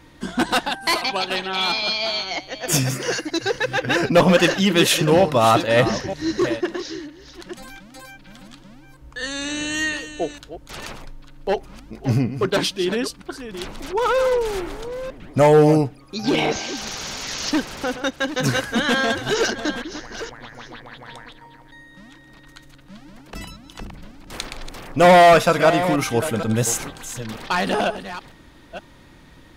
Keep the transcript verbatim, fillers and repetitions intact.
Sabrina. Noch mit dem Evil Schnurrbart, ey. Oh, oh. Oh, oh. Und da steht ich. Wow. No. Yes. No, ich hatte gerade die coole Schrotflinte, Mist. Alter, der...